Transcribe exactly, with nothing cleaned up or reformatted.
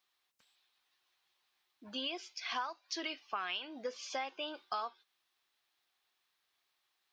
These help to define the setting of